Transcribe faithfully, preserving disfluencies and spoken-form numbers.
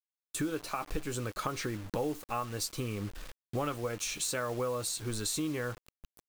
two of the top pitchers in the country, both on this team, one of which, Sarah Willis, who's a senior,